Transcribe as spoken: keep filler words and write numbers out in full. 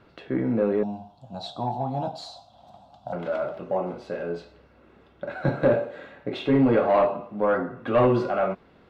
two million in the Scoville units. And uh, at the bottom it says, extremely hot, wear gloves and a